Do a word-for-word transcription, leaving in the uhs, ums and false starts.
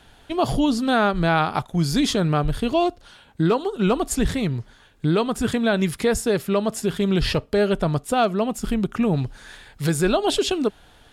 שבעים אחוז מה, מה-acquisition, מהמחירות, לא, לא מצליחים. לא מצליחים להניב כסף, לא מצליחים לשפר את המצב, לא מצליחים בכלום. וזה לא משהו שמדבר...